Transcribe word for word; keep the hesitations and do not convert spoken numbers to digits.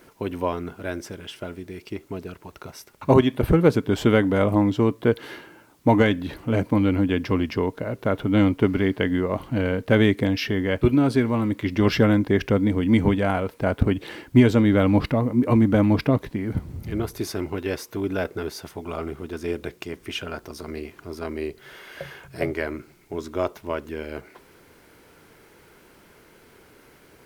hogy van rendszeres felvidéki magyar podcast. Ahogy itt a fölvezető szövegben elhangzott, maga egy, lehet mondani, hogy egy Jolly Joker, tehát hogy nagyon több rétegű a tevékenysége. Tudna azért valami kis gyors jelentést adni, hogy mi hogy áll, tehát hogy mi az, amivel most, amiben most aktív? Én azt hiszem, hogy ezt úgy lehetne összefoglalni, hogy az érdekképviselet az, ami, az, ami engem mozgat, vagy